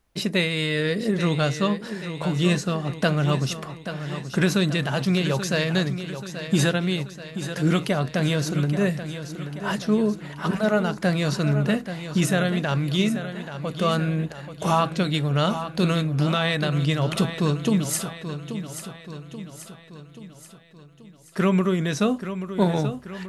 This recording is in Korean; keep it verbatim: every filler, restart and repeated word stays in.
시대로 가서 거기에서 악당을 하고 싶어. 그래서 이제 나중에 역사에는 이 사람이 더럽게 악당이었었는데 아주 악랄한 악당이었었는데 이 사람이 남긴 어떠한 과학적이거나 또는 문화에 남긴 업적도 좀 있어. 그러므로 인해서 어,